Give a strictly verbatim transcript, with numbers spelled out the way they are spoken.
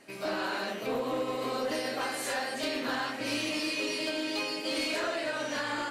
Barbude, passa de Maria.